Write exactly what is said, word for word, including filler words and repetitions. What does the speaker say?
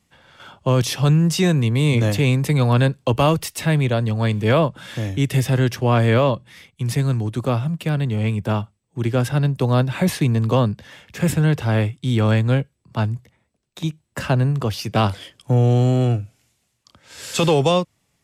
어, 전지은 님이 네. 제 인생 영화는 About Time이란 영화인데요. 네. 이 대사를 좋아해요. 인생은 모두가 함께하는 여행이다. 우리가 사는 동안 할 수 있는 건 최선을 다해 이 여행을 만끽하는 것이다. 오, 저도 About